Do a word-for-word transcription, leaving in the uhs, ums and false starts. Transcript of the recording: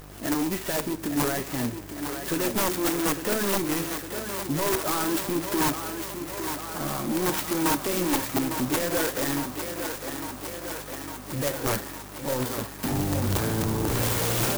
and on this side needs to be right hand. So that means when we're turning this, both arms need to uh, move simultaneously together and backward also.